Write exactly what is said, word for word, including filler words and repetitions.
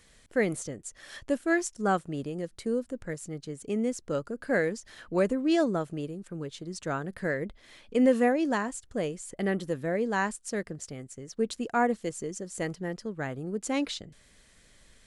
For instance, the first love meeting of two of the personages in this book occurs where the real love meeting from which it is drawn occurred, in the very last place and under the very last circumstances which the artifices of sentimental writing would sanction.